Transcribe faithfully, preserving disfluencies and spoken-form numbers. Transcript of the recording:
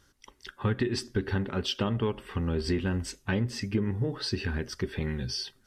Heute ist bekannt als Standort von Neuseelands einzigem Hochsicherheitsgefängnis.